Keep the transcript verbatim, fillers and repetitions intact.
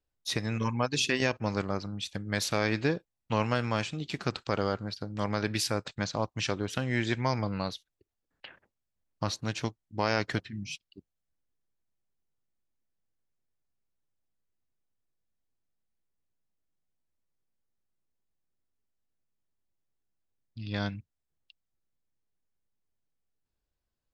Senin normalde şey yapmaları lazım işte mesaide normal maaşının iki katı para vermesi lazım. Normalde bir saatlik mesela altmış alıyorsan yüz yirmi alman lazım. Aslında çok bayağı kötüymüş. Yani